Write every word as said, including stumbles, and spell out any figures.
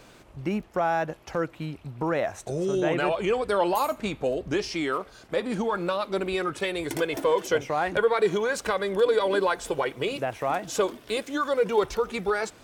deep fried turkey breast. Oh, so now, you know what? There are a lot of people this year, maybe who are not going to be entertaining as many folks. That's right. Everybody who is coming really only likes the white meat. That's right. So if you're going to do a turkey breast,